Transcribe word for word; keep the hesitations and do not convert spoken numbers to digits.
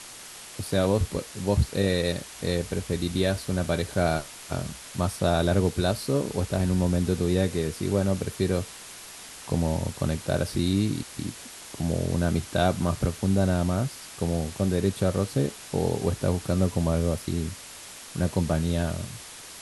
O sea, vos, pu- vos eh, eh, preferirías una pareja ah, más a largo plazo o estás en un momento de tu vida que decís, bueno, prefiero como conectar así y como una amistad más profunda nada más, como con derecho a roce, o, o estás buscando como algo así, una compañía